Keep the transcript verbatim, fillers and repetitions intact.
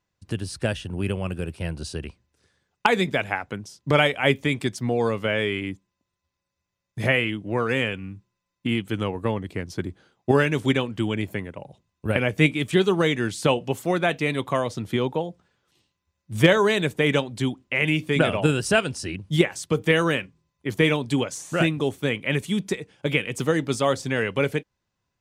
the discussion, we don't want to go to Kansas City. I think that happens, but I, I think it's more of a, hey, we're in, even though we're going to Kansas City. We're in if we don't do anything at all. Right. And I think if you're the Raiders, so before that Daniel Carlson field goal, they're in if they don't do anything no, at all. They're the seventh seed. Yes, but they're in if they don't do a single right. thing. And if you, t- again, it's a very bizarre scenario, but if it